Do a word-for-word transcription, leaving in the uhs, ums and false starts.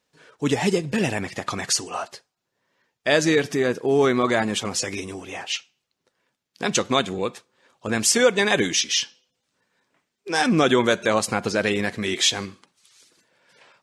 hogy a hegyek beleremegtek, ha megszólalt. Ezért élt oly magányosan a szegény óriás. Nem csak nagy volt, hanem szörnyen erős is. Nem nagyon vette hasznát az erejének mégsem.